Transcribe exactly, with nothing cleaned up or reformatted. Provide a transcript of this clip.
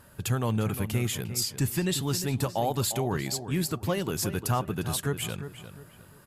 To turn on notifications. To finish listening to all the stories, use the playlist at the top of the description.